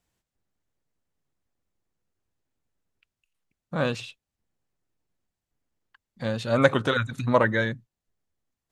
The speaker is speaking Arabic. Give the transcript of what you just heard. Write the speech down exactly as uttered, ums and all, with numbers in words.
ماشي. ماشي، انا قلت لها هتفتح المره الجايه.